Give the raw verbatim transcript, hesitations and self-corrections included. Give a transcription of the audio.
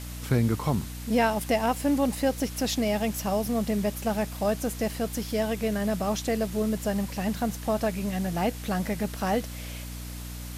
Fällen gekommen? Ja, auf der A fünfundvierzig zwischen Ehringshausen und dem Wetzlarer Kreuz ist der vierzigjährige in einer Baustelle wohl mit seinem Kleintransporter gegen eine Leitplanke geprallt.